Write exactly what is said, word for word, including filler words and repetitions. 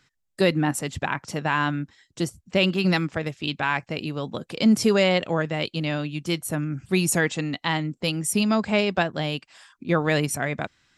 good message back to them, just thanking them for the feedback, that you will look into it, or that, you know, you did some research and, and things seem okay, but like, you're really sorry about